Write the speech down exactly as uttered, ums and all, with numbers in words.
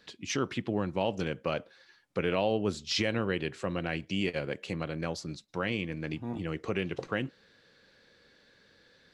Sure, people were involved in it, but but it all was generated from an idea that came out of Nelson's brain, and then he, hmm. you know, he put it into print.